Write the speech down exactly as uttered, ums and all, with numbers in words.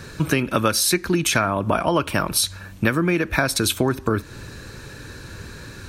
Something of a sickly child by all accounts, never made it past his fourth birthday.